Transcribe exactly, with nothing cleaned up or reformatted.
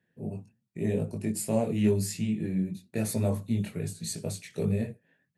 Bon et à côté de ça, il y a aussi, heu, Person of Interest, je sais pas si tu connais?